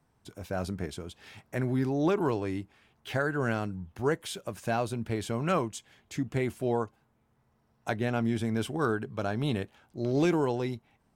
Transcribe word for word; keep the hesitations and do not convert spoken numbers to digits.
a thousand pesos. And we literally carried around bricks of thousand peso notes to pay for, again, I'm using this word, but I mean it, literally